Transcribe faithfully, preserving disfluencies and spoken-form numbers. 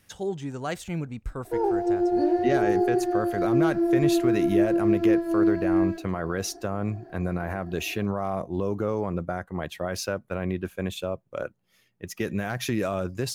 told you the live stream would be perfect for a tattoo. Yeah, it fits perfect. I'm not finished with it yet. I'm going to get further down to my wrist done. And then I have the Shinra logo on the back of my tricep that I need to finish up. But it's getting actually uh, this